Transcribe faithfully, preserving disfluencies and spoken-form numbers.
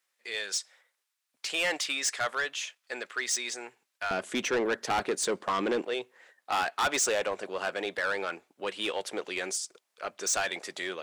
is T N T's coverage in the preseason, uh, featuring Rick Tocchet so prominently. Uh, obviously, I don't think will have any bearing on what he ultimately ends up deciding to do.